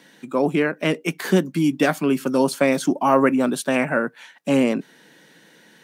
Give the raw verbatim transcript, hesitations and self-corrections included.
go here, and it could be definitely for those fans who already understand her and